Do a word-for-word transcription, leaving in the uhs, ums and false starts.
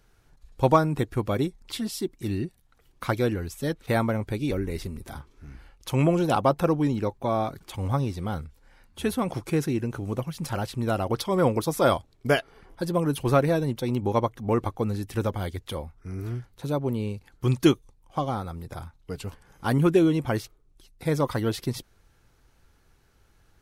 법안 대표 발의 칠십일, 가결 열셋, 대안 발령 폐기 열넷입니다. 음. 정몽준의 아바타로 보이는 이력과 정황이지만 최소한 국회에서 일은 그분보다 훨씬 잘하십니다라고 처음에 원고를 썼어요. 네. 하지만 그래도 조사를 해야 하는 입장이니 뭐가 바, 뭘 바꿨는지 들여다봐야겠죠. 음. 찾아보니 문득 화가 납니다. 왜죠? 안효대 의원이 발의해서 가결시킨